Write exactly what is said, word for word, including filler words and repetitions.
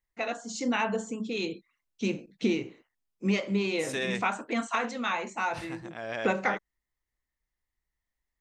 quero assistir nada assim que, que, que me, me, me faça pensar demais, sabe? É. Pra ficar